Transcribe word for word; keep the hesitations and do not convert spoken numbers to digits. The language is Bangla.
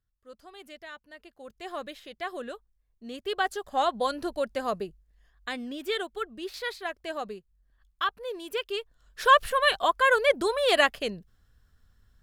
প্রথমে যেটা আপনাকে করতে হবে সেটা হল নেতিবাচক হওয়া বন্ধ করতে হবে আর নিজের ওপর বিশ্বাস রাখতে হবে। আপনি নিজেকে সবসময় অকারণে দমিয়ে রাখেন।